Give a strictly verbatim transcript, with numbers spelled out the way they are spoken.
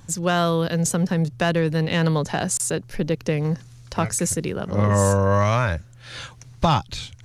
as well and sometimes better than animal tests at predicting toxicity okay. levels. All right. But